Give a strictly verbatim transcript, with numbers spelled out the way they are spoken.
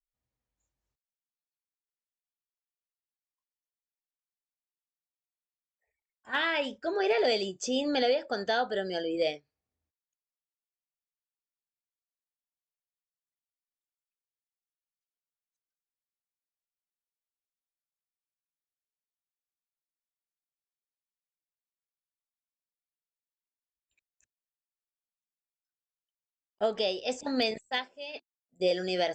Ay, ¿cómo era lo del I Ching? Me lo habías contado, pero me olvidé. Ok, es un mensaje del universo.